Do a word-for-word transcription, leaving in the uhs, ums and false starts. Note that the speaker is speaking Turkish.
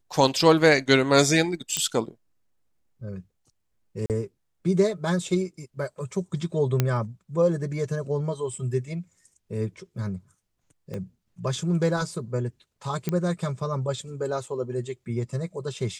kontrol ve görünmezliğin yanında güçsüz kalıyor. Evet. Ee, Bir de ben şeyi ben çok gıcık oldum ya. Böyle de bir yetenek olmaz olsun dediğim e, çok, yani e, başımın belası böyle takip ederken falan başımın belası olabilecek bir yetenek. O da şey